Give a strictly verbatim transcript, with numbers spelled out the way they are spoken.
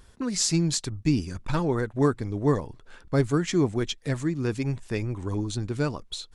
There seems to be a power at work in the world, by virtue of which every living thing grows and develops.